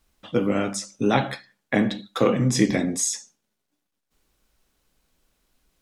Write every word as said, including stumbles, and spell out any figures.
the words "luck" and "coincidence".